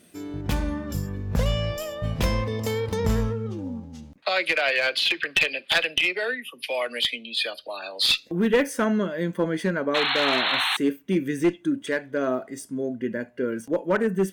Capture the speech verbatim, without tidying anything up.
Hi, g'day. Uh, it's Superintendent Adam Dewberry from Fire and Rescue New South Wales. We read some uh, information about the uh, safety visit to check the smoke detectors. What, what is this